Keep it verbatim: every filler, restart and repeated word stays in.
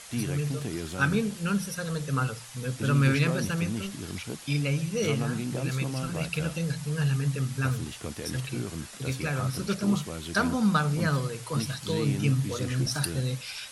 A mí no necesariamente malos, pero me venían pensamientos y la idea de la meditación es que no tengas, tengas la mente en blanco. O sea que, porque claro, nosotros estamos tan bombardeados de cosas todo el tiempo, de mensajes de